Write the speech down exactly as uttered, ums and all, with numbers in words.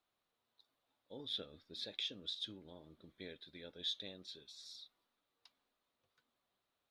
Also, the section was too long compared to the other stanzas.